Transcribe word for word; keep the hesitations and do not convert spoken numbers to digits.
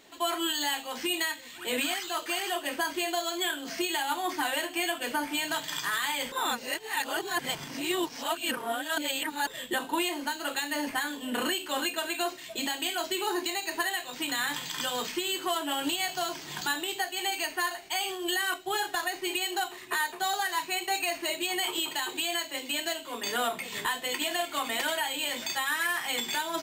Por la cocina, eh, viendo qué es lo que está haciendo doña Lucila. Vamos a ver qué es lo que está haciendo. Ah, es la cosa de y rollo de Irma. Los cuyes están crocantes, están ricos, ricos, ricos. Y también los hijos se tienen que estar en la cocina, ¿eh? Los hijos, los nietos. Mamita tiene que estar en la puerta recibiendo a toda la gente que se viene y también atendiendo el comedor. Atendiendo el comedor, ahí está, estamos